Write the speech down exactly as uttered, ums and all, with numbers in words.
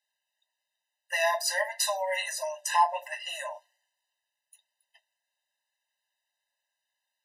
The observatory is on top of the hill.